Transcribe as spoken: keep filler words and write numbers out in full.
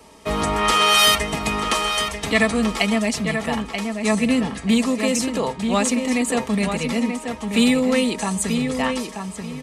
여러분 안녕하십니까? 여러분, 안녕하십니까? 여기는 미국의 여기는 수도 미국의 워싱턴에서 수도 보내드리는 워싱턴에서 보내드리는 브이오에이 방송입니다. 브이오에이 방송입니다.